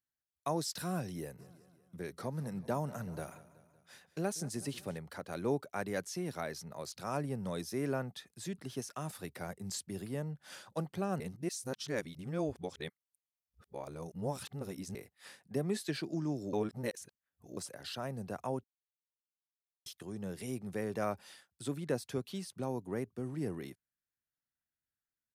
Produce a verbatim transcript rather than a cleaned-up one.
Australien. Willkommen in Down Under. Lassen Sie sich von dem Katalog A D A C-Reisen Australien, Neuseeland, südliches Afrika inspirieren und planen in dieser der mystische Uluru-Ness, das erscheinende Out, grüne Regenwälder sowie das türkisblaue Great Barrier Reef.